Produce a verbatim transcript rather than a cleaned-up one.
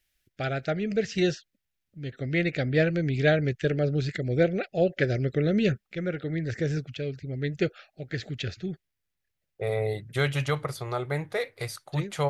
para también ver si es, me conviene cambiarme, migrar, meter más música moderna o quedarme con la mía. ¿Qué me recomiendas? ¿Qué has escuchado últimamente o qué escuchas tú? Eh, yo, yo, yo personalmente ¿Sí? escucho